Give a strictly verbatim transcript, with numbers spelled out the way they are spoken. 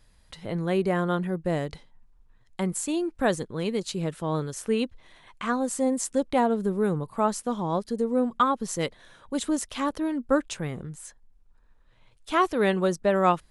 and lay down on her bed. And seeing presently that she had fallen asleep, Allison slipped out of the room across the hall to the room opposite, which was Catherine Bertram's. Catherine was better off